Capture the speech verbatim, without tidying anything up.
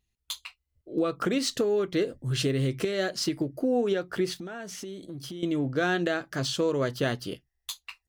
Wakristo wote husherehekea sikukuu ya Krismasi nchini Uganda kasoro wachache.